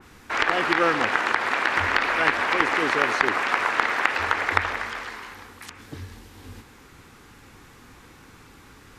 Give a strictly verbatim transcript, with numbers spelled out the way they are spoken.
Thank you very much. Thank you. Please, please have a seat.